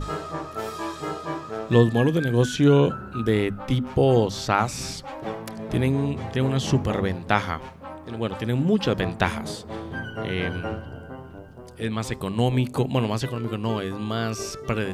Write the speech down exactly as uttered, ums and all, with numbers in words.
Los modelos de negocio de tipo SaaS tienen, tienen una super ventaja. Bueno, tienen muchas ventajas. Eh, es más económico. Bueno, más económico no, es más predecible.